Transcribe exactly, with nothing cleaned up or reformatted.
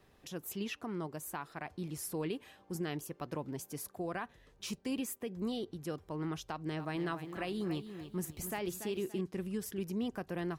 Слишком много сахара или соли. Узнаем все подробности скоро. четыреста дней идет полномасштабная война, война в Украине. В Украине. Мы записали Мы серию интервью с людьми, которые находятся